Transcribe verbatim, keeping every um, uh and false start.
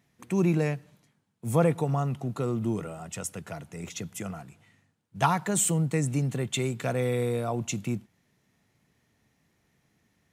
lecturile, vă recomand cu căldură această carte, Excepționalii. Dacă sunteți dintre cei care au citit